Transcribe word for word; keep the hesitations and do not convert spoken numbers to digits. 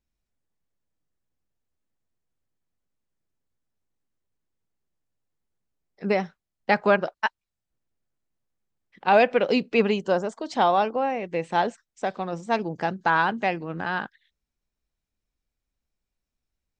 De, de acuerdo. A, a ver, pero, y, y ¿tú has escuchado algo de, de salsa? O sea, ¿conoces algún cantante, alguna?